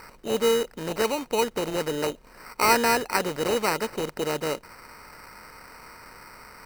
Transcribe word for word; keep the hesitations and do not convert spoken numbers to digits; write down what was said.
இது மிகவும் போல் தெரியவில்லை, ஆனால் அது விரைவாக சேர்க்கிறது.